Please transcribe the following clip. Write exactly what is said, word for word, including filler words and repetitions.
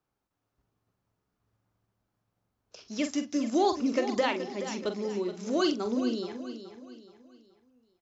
Если ты волк, никогда не ходи под луной, вой на луне.